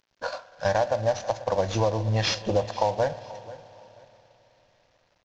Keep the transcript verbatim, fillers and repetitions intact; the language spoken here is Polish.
Rada Miasta wprowadziła również dodatkowe